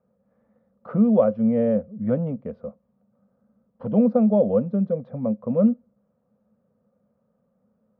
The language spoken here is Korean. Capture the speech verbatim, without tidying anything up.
그 와중에 위원님께서 부동산과 원전 정책만큼은